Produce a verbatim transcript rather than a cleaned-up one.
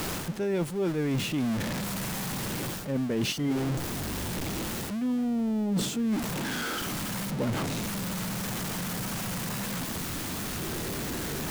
Estadio de fútbol de Beijing. En Beijing. No, soy... Bueno.